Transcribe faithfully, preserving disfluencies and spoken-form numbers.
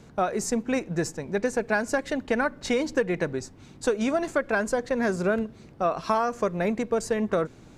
uh, is simply this thing, that is a transaction cannot change the database. So even if a transaction has run uh, half or ninety percent or